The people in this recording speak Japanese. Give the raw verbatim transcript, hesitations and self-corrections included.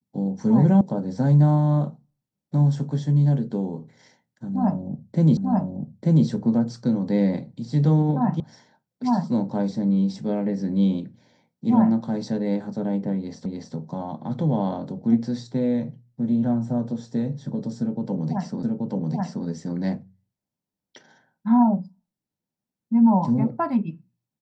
こうプロはい。グラマーかデザイナーの職種になると、あはい。の、手に、あはい。の手に職がつくので、一度はい。一つの会社に縛られずに、いろんなはい。会社で働いたりですですとか、あとは独立してフリーランサーとして仕事することもではい。きそう、することもできはい。そうですよね。はい。でも、やっきょぱり、